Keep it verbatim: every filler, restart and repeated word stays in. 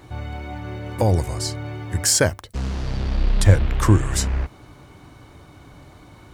All of us, except Ted Cruz.